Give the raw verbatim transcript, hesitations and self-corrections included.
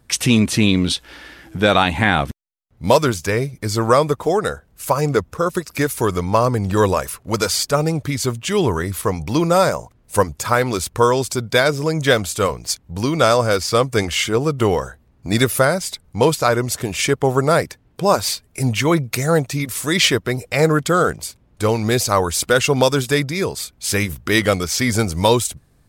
sixteen teams that I have. Mother's Day is around the corner. Find the perfect gift for the mom in your life with a stunning piece of jewelry from Blue Nile. From timeless pearls to dazzling gemstones, Blue Nile has something she'll adore. Need it fast? Most items can ship overnight. Plus, enjoy guaranteed free shipping and returns. Don't miss our special Mother's Day deals. Save big on the season's most